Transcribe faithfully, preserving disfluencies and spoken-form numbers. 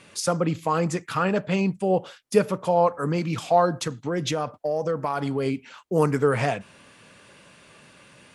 somebody finds it kind of painful, difficult, or maybe hard to bridge up all their body weight onto their head.